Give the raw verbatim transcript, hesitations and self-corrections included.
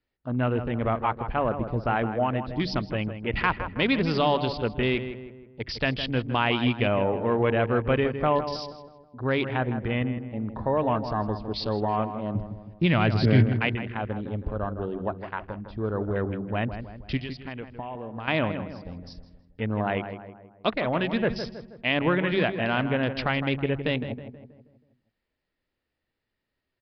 another thing about a cappella, because I wanted to do something, it happened. Maybe this is all just a big extension of my ego or whatever, but it felt great having been in choral ensembles for so long, and, you know, as a student, I didn't have any input on really what happened to it or where we went, to just kind of follow my own instincts in like, okay, I want to do this, and we're going to do that, and I'm going to try and make it a thing.